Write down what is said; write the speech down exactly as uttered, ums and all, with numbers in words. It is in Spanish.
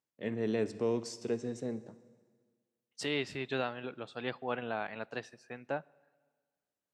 en el Xbox trescientos sesenta. Sí, sí, yo también lo, lo solía jugar en la, en la trescientos sesenta.